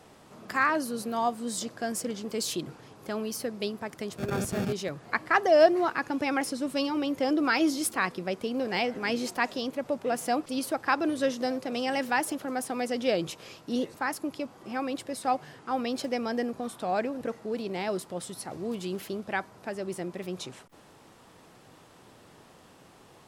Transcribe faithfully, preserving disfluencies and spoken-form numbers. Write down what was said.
casos novos de câncer de intestino. Então, isso é bem impactante para a nossa região. A cada ano, a campanha Março Azul vem aumentando mais destaque, vai tendo né, mais destaque entre a população, e isso acaba nos ajudando também a levar essa informação mais adiante. E faz com que realmente o pessoal aumente a demanda no consultório, procure né, os postos de saúde, enfim, para fazer o exame preventivo.